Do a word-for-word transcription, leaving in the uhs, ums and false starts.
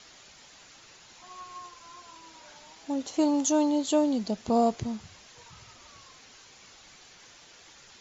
мультфильм джонни джонни да папа